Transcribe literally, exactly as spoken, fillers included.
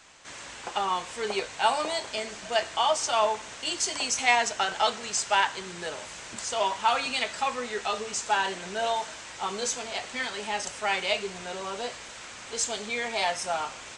um, for the element, and but also each of these has an ugly spot in the middle. So how are you going to cover your ugly spot in the middle? Um, this one ha apparently has a fried egg in the middle of it. This one here has uh,